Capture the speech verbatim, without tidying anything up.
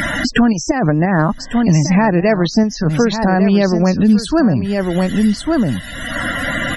He's twenty-seven now, and has had it ever since the first time he ever went in swimming. He ever went in swimming.